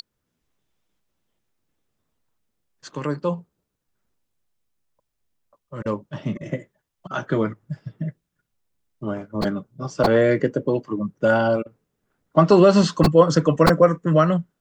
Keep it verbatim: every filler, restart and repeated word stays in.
¿Es correcto? Pero, ah, qué bueno. Bueno, bueno, vamos a ver qué te puedo preguntar. ¿Cuántos huesos compo- se compone el cuerpo humano?